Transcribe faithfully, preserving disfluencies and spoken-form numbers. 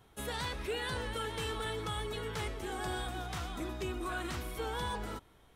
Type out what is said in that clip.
sẽ khiến tôi